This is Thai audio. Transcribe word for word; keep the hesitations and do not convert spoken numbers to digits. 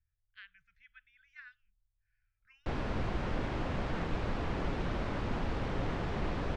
อ่านหนังสือพิมพ์วันนี้หรือยังรู้